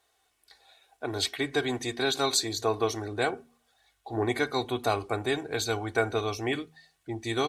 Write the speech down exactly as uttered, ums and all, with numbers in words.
En escrit de vint-i-tres del sis del dos mil deu, comunica que el total pendent és de vuitanta-dos mil vint-i-dos